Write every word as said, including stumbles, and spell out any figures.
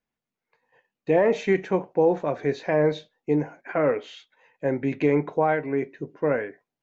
Then she took both of his hands in hers and began quietly to pray.